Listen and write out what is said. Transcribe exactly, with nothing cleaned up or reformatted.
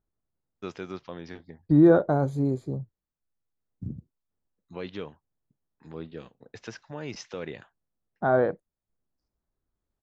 Dos, tres, dos para mí, ¿sí o qué? Sí, a- ah, sí, sí. Voy yo, voy yo. Esto es como de historia. A ver,